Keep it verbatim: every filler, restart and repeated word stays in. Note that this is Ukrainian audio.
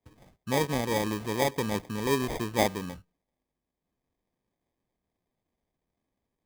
можна реалізувати найсміливіші задуми.